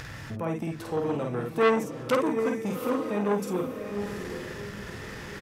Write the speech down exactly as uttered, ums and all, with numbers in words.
by the total number of days. Double click the front handle to